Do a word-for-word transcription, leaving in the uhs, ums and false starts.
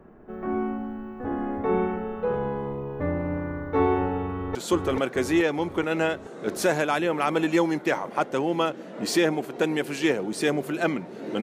السلطة المركزية ممكن أنها تسهل عليهم العمل اليومي متاعهم، حتى هما يساهموا في التنمية في الجهة ويساهموا في الأمن.